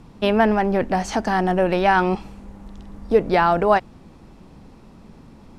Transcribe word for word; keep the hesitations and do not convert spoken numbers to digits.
นี้มันวันหยุดราชการนะหรือยังหยุดยาวด้วย